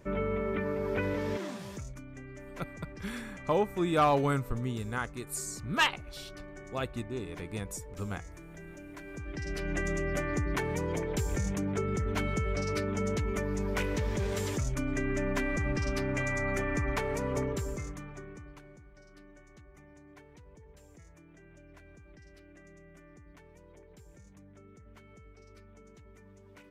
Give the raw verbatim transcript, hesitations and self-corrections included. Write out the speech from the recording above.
Hopefully y'all win for me and not get smashed like you did against the Mac.